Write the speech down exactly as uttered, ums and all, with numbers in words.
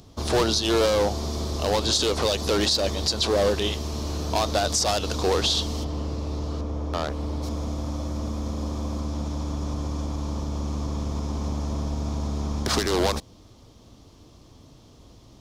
four zero. Uh, we'll just do it for like thirty seconds since we're already on that side of the course. Alright. If we do a one